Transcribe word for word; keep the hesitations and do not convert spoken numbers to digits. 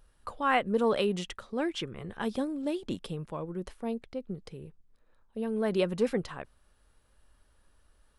quiet, middle-aged clergyman, a young lady came forward with frank dignity. A young lady of a different type.